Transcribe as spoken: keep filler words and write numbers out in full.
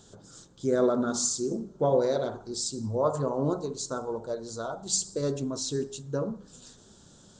que ela nasceu, qual era esse imóvel, onde ele estava localizado, expede uma certidão